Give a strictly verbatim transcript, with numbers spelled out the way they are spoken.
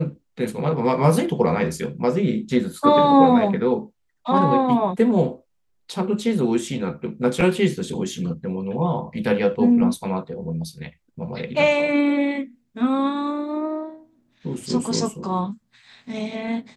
ですか、まあ、ま、まずいところはないですよ。まずいチーズ作ってるところはないけあど、あ、まあでも言っああ、ても、ちゃんとチーズ美味しいなって、ナチュラルチーズとして美味しいなってものは、イタリアとフランうん。スかなって思いますね。まあまあ、いへた中。え、ああ、そうそそうかうそうそそう。か。ええ、